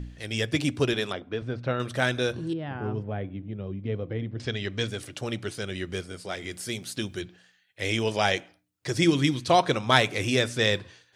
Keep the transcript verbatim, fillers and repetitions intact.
And he, I think he put it in like business terms, kind of. Yeah. It was like, you know, you gave up eighty percent of your business for twenty percent of your business. Like, it seems stupid. And he was like, because he was he was talking to Mike, and he had said